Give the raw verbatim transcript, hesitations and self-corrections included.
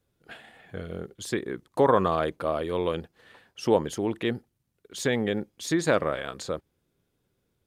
korona-aikaa, jolloin Suomi sulki Schengen sisärajansa.